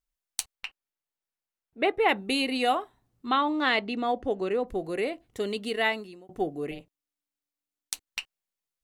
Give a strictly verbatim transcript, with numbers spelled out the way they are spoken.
Bepe abiriyo ma ong'adi ma opogore opogore to nigi rangi mopogore.